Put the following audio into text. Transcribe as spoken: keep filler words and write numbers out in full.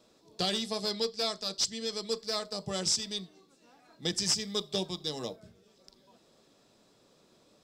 tarifave më të larta, çmimeve më të larta për arsimin me cilësinë më të dobët në Europë.